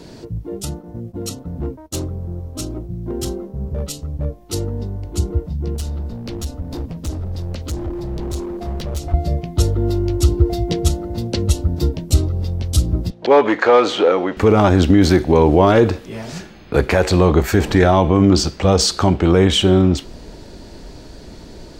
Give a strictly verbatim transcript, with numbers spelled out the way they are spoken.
Well, because uh, we put out his music worldwide, yeah. A catalogue of fifty albums, plus compilations.